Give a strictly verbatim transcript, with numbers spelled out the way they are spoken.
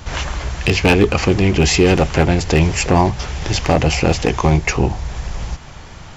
It's very affirming to hear the parents staying strong despite the stress they're going through.